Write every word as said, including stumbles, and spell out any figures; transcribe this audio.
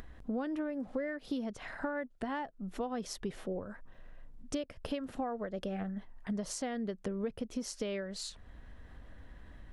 wondering where he had heard that voice before. Dick came forward again and ascended the rickety stairs.